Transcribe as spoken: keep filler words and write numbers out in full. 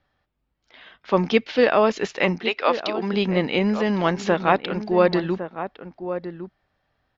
Vom Gipfel aus ist ein Blick auf die umliegenden Inseln Montserrat und Guadeloupe